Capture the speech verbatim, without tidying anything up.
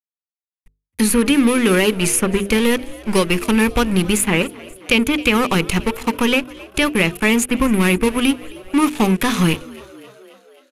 যদি মোৰ ল'ৰাই বিশ্ববিদ্যালয়ত গৱেষণাৰ পদ নিবিচাৰে তেন্তে তেওঁৰ অধ্যাপকসকলে তেওঁক ৰেফাৰেন্স দিব নোৱাৰিব বুলি মোৰ শংকা হয়।